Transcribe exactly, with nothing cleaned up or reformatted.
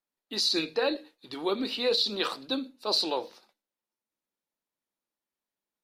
Isental d wamek i asen-ixdem tasleḍt.